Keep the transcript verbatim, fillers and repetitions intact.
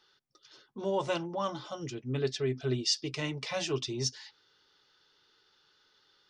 More than one hundred military police became casualties